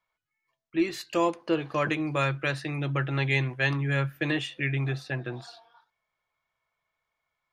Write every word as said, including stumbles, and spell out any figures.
Please stop the recording by pressing the button again when you have finished reading this sentence.